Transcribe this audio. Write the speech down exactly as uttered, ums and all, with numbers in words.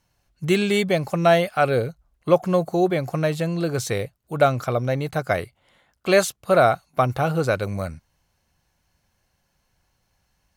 दिल्ली बेंखननाय आरो लखनऊखौ बेंखननायजों लोगोसे उदां खालामनायनि थाखाय क्लेचफोरा बान्था होजादोंमोन।